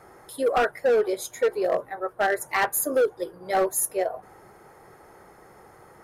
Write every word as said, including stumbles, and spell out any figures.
Q R code is trivial and requires absolutely no skill.